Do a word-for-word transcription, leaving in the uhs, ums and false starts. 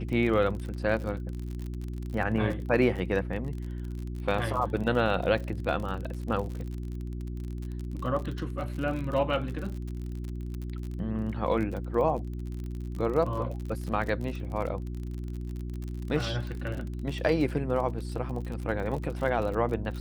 كتير ولا مسلسلات ولا كده، يعني ايوه فريحي كده فاهمني، فصعب ايوه ان انا اركز بقى مع الاسماء وكده. جربت تشوف افلام رعب قبل كده؟ امم هقول لك رعب جربت اه بس ما عجبنيش الحوار قوي. آه، مش نفس الكلام. مش اي فيلم رعب الصراحه ممكن اتفرج عليه، ممكن اتفرج على الرعب النفسي